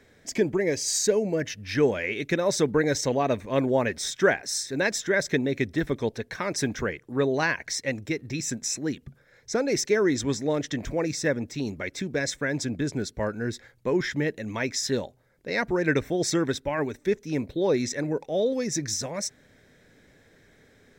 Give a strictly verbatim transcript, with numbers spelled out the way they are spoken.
This can bring us so much joy. It can also bring us a lot of unwanted stress, and that stress can make it difficult to concentrate, relax, and get decent sleep. Sunday Scaries was launched in twenty seventeen by two best friends and business partners, Bo Schmidt and Mike Sill. They operated a full-service bar with fifty employees and were always exhausted.